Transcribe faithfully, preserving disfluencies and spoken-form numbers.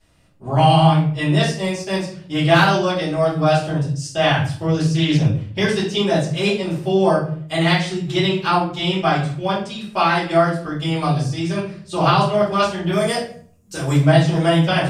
Wrong. In this instance, you got to look at Northwestern's stats for the season. Here's a team that's eight and four and actually getting outgained by twenty-five yards per game on the season. So how's Northwestern doing it? So we've mentioned it many times.